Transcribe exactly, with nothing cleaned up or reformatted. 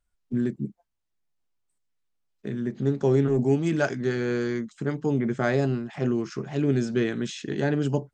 الاتنين الاتنين قويين هجومي، لا ج- فريمبونج دفاعيا حلو، شو حلو نسبيا، مش يعني مش بطال